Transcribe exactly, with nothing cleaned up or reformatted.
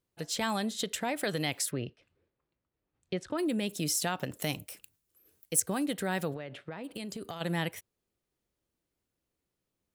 a challenge to try for the next week. It's going to make you stop and think. It's going to drive a wedge right into automatic